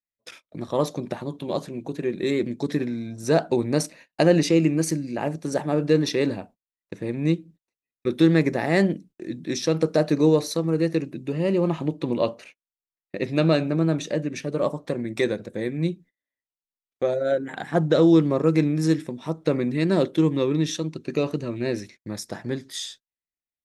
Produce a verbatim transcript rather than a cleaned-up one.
انا خلاص كنت هنط من القطر من كتر الايه، من كتر الزق والناس. انا اللي شايل الناس، اللي عارف انت الزحمه ده اللي شايلها. انت فاهمني؟ قلت لهم يا جدعان الشنطه بتاعتي جوه السمره ديت، ادوها لي وانا هنط من القطر. انما انما انا مش قادر مش قادر اقف اكتر من كده. انت فاهمني؟ فلحد اول ما الراجل نزل في محطه من هنا، قلت له منورين الشنطه، انت كده واخدها ونازل. ما استحملتش.